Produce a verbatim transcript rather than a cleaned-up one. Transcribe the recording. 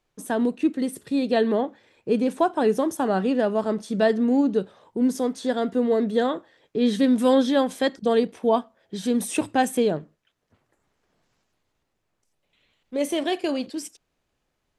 Ça m'occupe l'esprit également. Et des fois, par exemple, ça m'arrive d'avoir un petit bad mood ou me sentir un peu moins bien. Et je vais me venger en fait dans les poids. Je vais me surpasser, hein. Mais c'est vrai que oui, tout ce qui